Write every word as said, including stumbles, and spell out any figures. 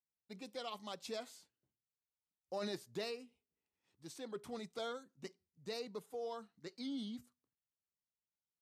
To get that off my chest on this day, December twenty-third, the day before the eve